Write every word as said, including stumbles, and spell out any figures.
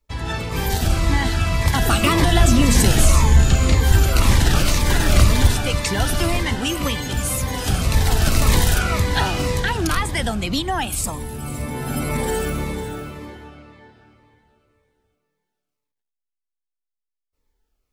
Apagando las luces. Stick close to him and we win this. Oh, hay más de donde vino eso.